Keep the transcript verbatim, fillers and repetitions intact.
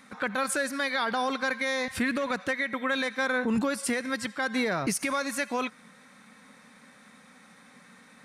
Cutter से इसमें एक आधा होल करके फिर दो गत्ते के टुकड़े लेकर उनको इस छेद में चिपका दिया। इसके बाद इसे खोल